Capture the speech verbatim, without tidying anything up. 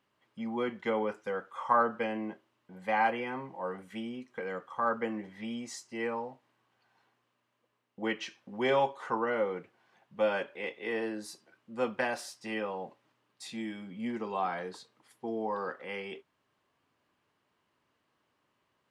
you would go with their carbon vanadium or V, their carbon V steel, which will corrode, but it is the best steel to utilize for a